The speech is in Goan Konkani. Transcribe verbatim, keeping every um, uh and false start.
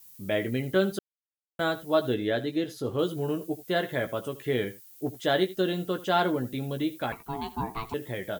बॅडमिंटन चर्रांत वा दर्यादेगेर सहज म्हुणून उक्त्यार खेळपाचो खेळ, उपचारीक तरेन तो चार वण्टींमदीं काठीच्या कोर्टाचेर खेळटात.